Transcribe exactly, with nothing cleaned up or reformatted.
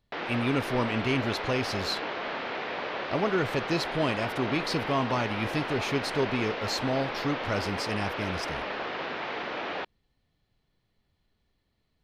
in uniform in dangerous places. I wonder if at this point, after weeks have gone by, do you think there should still be a, a small troop presence in Afghanistan?